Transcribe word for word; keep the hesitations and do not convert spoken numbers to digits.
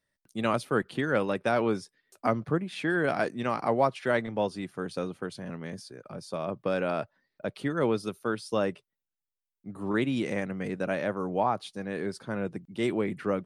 You know, as for Akira, like that was, I'm pretty sure, I you know, I watched Dragon Ball Z first. That was the first anime I saw. But uh, Akira was the first like gritty anime that I ever watched, and it was kind of the gateway drug